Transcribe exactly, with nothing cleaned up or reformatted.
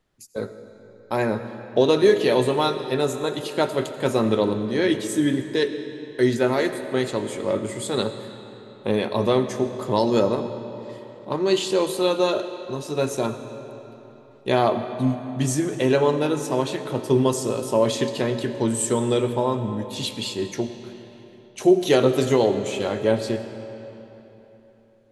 İşte, aynen. O da diyor ki o zaman en azından iki kat vakit kazandıralım diyor. İkisi birlikte ejderhayı tutmaya çalışıyorlar. Düşünsene. Yani adam çok kral bir adam. Ama işte o sırada nasıl desem ya bu- bizim elemanların savaşa katılması, savaşırkenki pozisyonları falan müthiş bir şey. Çok çok yaratıcı olmuş ya gerçek.